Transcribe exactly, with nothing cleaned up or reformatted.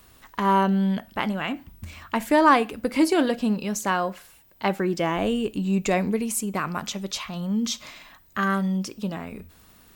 Um, but anyway, I feel like because you're looking at yourself every day, you don't really see that much of a change. And, you know,